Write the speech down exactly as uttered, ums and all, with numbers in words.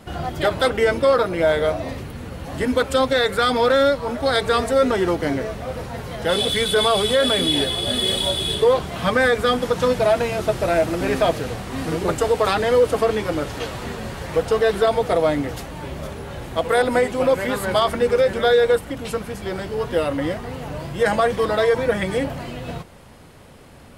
जब तक डीएम का ऑर्डर नहीं आएगा। जिन बच्चों के एग्जाम हो रहे हैं उनको एग्जाम से नहीं रोकेंगे, क्या उनकी फीस जमा हुई है नहीं हुई है। तो हमें एग्जाम तो बच्चों को कराने ही है, सब कराए अपने मेरे हिसाब से। तो बच्चों को पढ़ाने में वो सफ़र नहीं करना चाहिए, बच्चों के एग्जाम वो करवाएंगे। अप्रैल मई जून वो फीस माफ़ नहीं करे, जुलाई अगस्त की ट्यूशन फीस लेने को वो तैयार नहीं है। ये हमारी दो लड़ाई अभी रहेंगी।